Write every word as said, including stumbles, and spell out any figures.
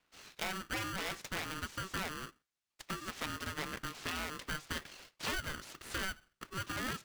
And when last time this is in, this is something that we found is that humans, so with most